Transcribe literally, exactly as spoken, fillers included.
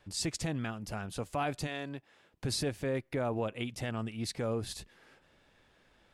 six ten Mountain Time. So five ten Pacific, uh, what, eight ten on the East Coast.